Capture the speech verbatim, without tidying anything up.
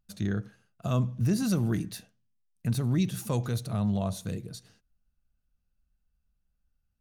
year. Um, this is a REIT. It's a REIT focused on Las Vegas.